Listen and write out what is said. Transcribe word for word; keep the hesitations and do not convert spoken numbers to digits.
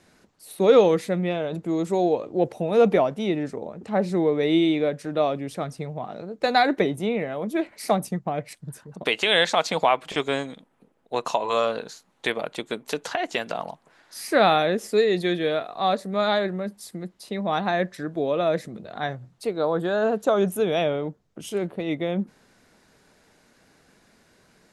所有身边人，就比如说我我朋友的表弟这种，他是我唯一一个知道就上清华的，但他是北京人，我觉得上清华就上清华。北京人上清华不就跟我考个，对吧？就跟这太简单了。是啊，所以就觉得啊，什么还有什么什么清华他还直博了什么的，哎，这个我觉得教育资源也不是可以跟